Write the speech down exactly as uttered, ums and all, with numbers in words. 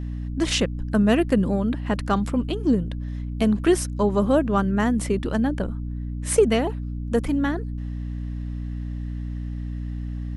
The ship, American-owned, had come from England, and Chris overheard one man say to another, "See there, the thin man?